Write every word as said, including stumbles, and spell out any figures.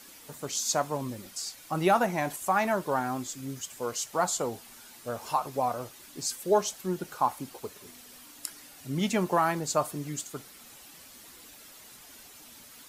for several minutes. On the other hand, finer grounds used for espresso, where hot water is forced through the coffee quickly. A medium grind is often used for